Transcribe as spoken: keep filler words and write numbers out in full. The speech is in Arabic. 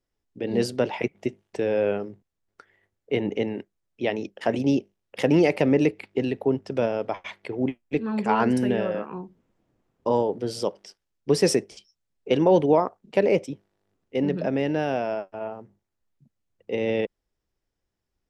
مم. بالنسبة لحتة آه، إن إن يعني خليني خليني أكمل لك اللي كنت بحكيه لك موضوع عن. الطيارة، اه. اه بالظبط. بص يا ستي، الموضوع كالآتي، إن مهم. بأمانة آه،